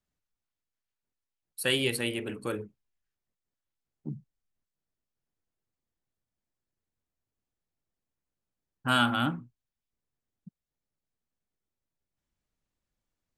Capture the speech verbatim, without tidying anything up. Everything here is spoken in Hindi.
सही है, सही है, बिल्कुल। हाँ हाँ।